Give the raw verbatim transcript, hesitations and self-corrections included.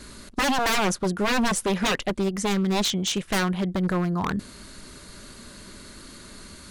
Lady Malice was grievously hurt at the examination she found had been going on.